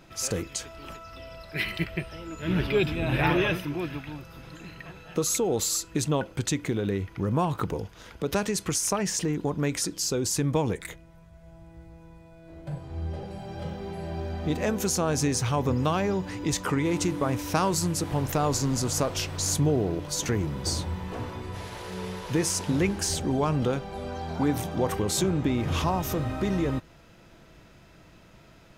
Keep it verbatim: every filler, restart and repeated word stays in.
state. The source is not particularly remarkable, but that is precisely what makes it so symbolic. It emphasizes how the Nile is created by thousands upon thousands of such small streams. This links Rwanda with what will soon be half a billion